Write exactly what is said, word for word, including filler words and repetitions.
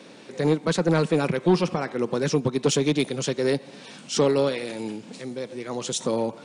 Tener, vais a tener al final recursos para que lo podáis un poquito seguir y que no se quede solo en, en ver, digamos, esto